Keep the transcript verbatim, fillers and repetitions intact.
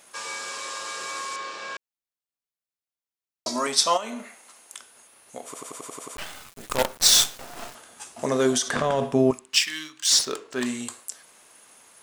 Summary time. We've got one of those cardboard tubes that the